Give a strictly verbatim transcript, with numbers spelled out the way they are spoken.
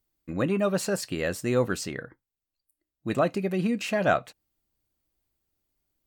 Wendy Novoselsky as the overseer. We'd like to give a huge shout out